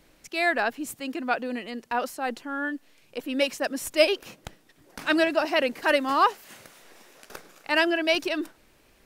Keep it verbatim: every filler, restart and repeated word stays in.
scared of. He's thinking about doing an outside turn. If he makes that mistake, I'm going to go ahead and cut him off. And I'm going to make him